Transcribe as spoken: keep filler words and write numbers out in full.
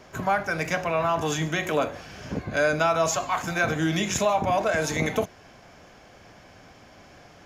gemaakt en ik heb er een aantal zien bikkelen uh, nadat ze achtendertig uur niet geslapen hadden en ze gingen toch